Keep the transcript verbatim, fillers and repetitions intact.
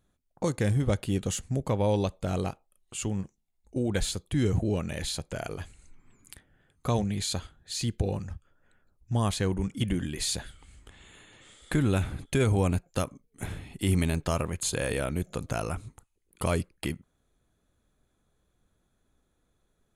Oikein hyvä, kiitos. Mukava olla täällä sun uudessa työhuoneessa täällä kauniissa Sipoon maaseudun idyllissä. Kyllä, työhuonetta ihminen tarvitsee ja nyt on täällä kaikki